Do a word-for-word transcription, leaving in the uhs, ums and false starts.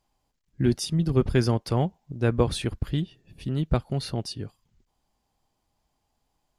Le timide représentant, d'abord surpris, finit par consentir.